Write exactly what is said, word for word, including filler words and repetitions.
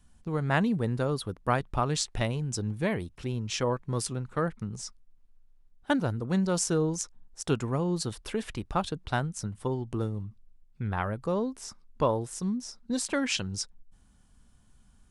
There were many windows with bright polished panes and very clean short muslin curtains. And on the window-sills stood rows of thrifty potted plants in full bloom. Marigolds, balsams, nasturtiums.